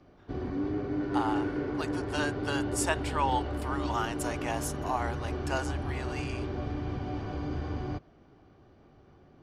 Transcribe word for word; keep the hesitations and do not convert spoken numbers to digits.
Uh, like the, the, the central through lines, I guess, are like doesn't really